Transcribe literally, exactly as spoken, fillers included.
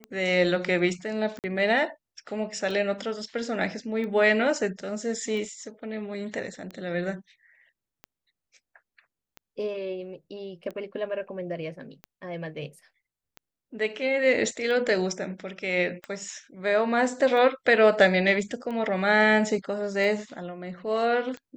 de lo que viste en la primera, es como que salen otros dos personajes muy buenos, entonces sí, sí se pone muy interesante, la verdad. Em, ¿y qué película me recomendarías a mí, además de esa? ¿De qué de- estilo te gustan? Porque pues veo más terror, pero también he visto como romance y cosas de eso. A lo mejor